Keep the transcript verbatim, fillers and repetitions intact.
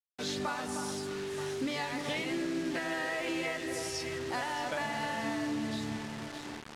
Spaß, mir Grinde jetzt erwähnt.